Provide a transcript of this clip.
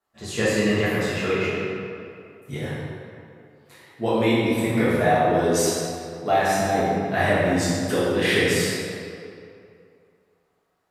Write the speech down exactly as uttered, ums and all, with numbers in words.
It's just in a different situation. Yeah. What made me think of that was last night I had these delicious